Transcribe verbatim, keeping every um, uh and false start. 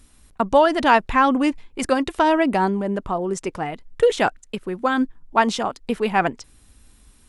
A boy that I have palled with is going to fire a gun when the poll is declared. Two shots if we've won, one shot if we haven't.